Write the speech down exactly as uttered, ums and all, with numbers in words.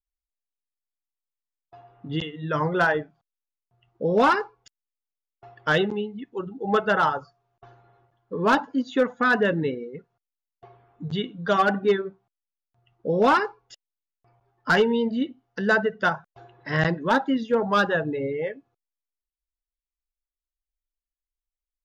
long life. What? I mean umar daraz. What is your father name? God gave. What? I mean Allah ditta. And what is your mother name?